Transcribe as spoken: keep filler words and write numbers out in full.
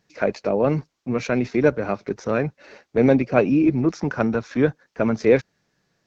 dauern und wahrscheinlich fehlerbehaftet sein. Wenn man die K I eben nutzen kann dafür, kann man sehr